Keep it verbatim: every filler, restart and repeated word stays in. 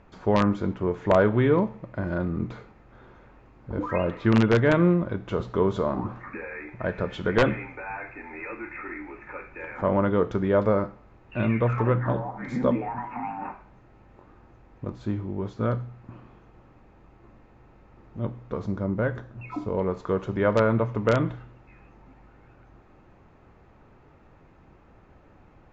forms into a flywheel, and if I tune it again, it just goes on. I touch it again. If I want to go to the other end of the bed, oh, stop. Let's see, who was that? Nope, doesn't come back. So let's go to the other end of the bend.